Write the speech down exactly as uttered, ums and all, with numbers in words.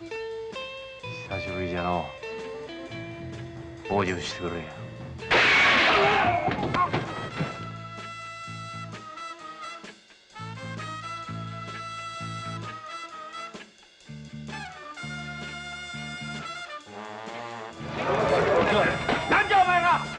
久しぶりじゃのう。傍受してくれや。なんじゃお前ら！